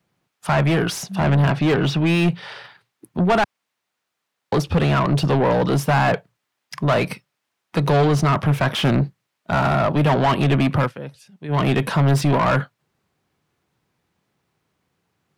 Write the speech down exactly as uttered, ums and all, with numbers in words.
five years, five and a half years. We, what I was putting out into the world is that, like, the goal is not perfection. Uh, we don't want you to be perfect. We want you to come as you are.